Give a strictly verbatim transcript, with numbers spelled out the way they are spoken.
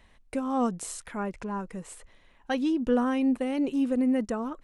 "Gods!" cried Glaucus, "are ye blind then, even in the dark?